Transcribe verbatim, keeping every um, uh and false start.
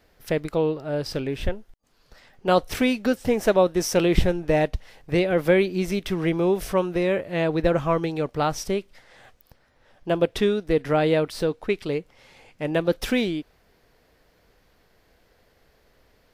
Fabicol uh, solution. Now, three good things about this solution: that they are very easy to remove from there uh, without harming your plastic. Number two, they dry out so quickly. And number three,